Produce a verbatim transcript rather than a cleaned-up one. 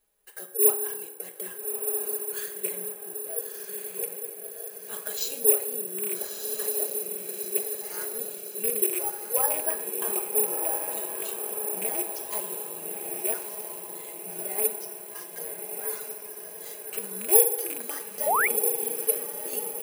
akakuwa amepata yani ujauzito, akashindwa hii mimba atakumbia nani, yule wa kwanza ama huyu wa pili. Night alimulia, Night akawa. To make matter even big,